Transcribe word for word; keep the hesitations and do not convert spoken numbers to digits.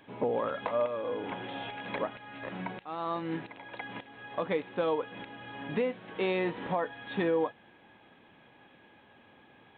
Four. Oh. Right. Um. Okay, so this is part two.